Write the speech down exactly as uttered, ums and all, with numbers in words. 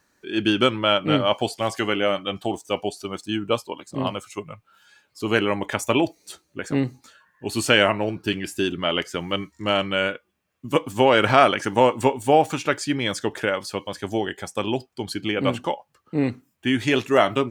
i Bibeln med, när mm. apostlarna ska välja den tolfte aposteln efter Judas då, liksom. Mm. Han är försvunnen. Så väljer de att kasta lott, liksom. Mm. Och så säger han någonting i stil med, liksom, men, men eh, v- vad är det här, liksom? Vad, vad, vad för slags gemenskap krävs för att man ska våga kasta lott om sitt ledarskap? Mm. Mm. Det är ju helt random.